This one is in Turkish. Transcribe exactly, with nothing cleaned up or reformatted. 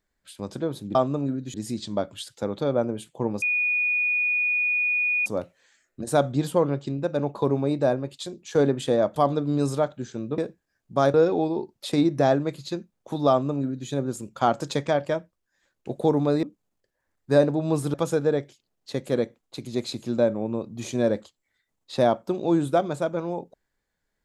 Hatırlıyor musun? Bir anlam gibi düşün. Birisi için bakmıştık tarota ve ben demiştim koruması var. Mesela bir sonrakinde ben o korumayı delmek için şöyle bir şey yaptım. Kafamda bir mızrak düşündüm. Bayrağı o şeyi delmek için kullandığım gibi düşünebilirsin. Kartı çekerken o korumayı ve hani bu mızrağı pas ederek çekerek çekecek şekilde hani onu düşünerek şey yaptım. O yüzden mesela ben o